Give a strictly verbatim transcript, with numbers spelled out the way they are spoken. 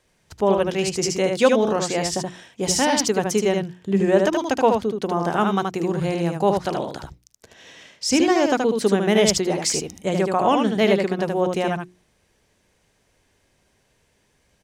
polven ristisiteet jo murrosiässä ja säästyvät siten lyhyeltä, mutta kohtuuttomalta ammattiurheilijan kohtalolta. Sillä, jota kutsumme menestyjäksi ja joka on neljäkymmentävuotiaana